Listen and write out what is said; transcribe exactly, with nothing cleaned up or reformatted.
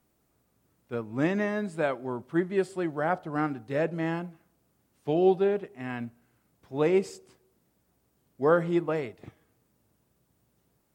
The linens that were previously wrapped around a dead man, folded and placed where he laid.